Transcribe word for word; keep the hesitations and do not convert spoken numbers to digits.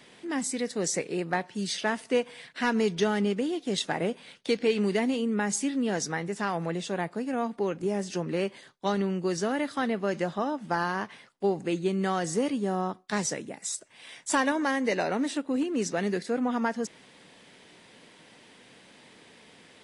مسیر توسعه و پیشرفت همه جانبه کشوره که پیمودن این مسیر نیازمند تعامل شرکای راهبردی از جمله قانونگذار خانواده‌ها و قوه ناظر یا قضایی است. سلام، من دلارام شکوهی، میزبان دکتر محمد حسین